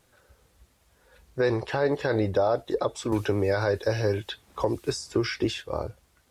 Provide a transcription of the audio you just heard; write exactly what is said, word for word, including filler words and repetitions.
Wenn kein Kandidat die absolute Mehrheit erhält, kommt es zur Stichwahl.